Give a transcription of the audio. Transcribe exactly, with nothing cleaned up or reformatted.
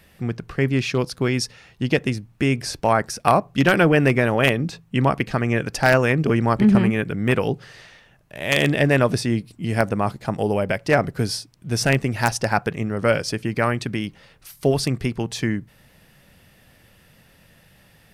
And with the previous short squeeze, you get these big spikes up. You don't know when they're going to end. You might be coming in at the tail end, or you might be mm-hmm. coming in at the middle. And and then obviously you, you have the market come all the way back down, because the same thing has to happen in reverse. If you're going to be forcing people to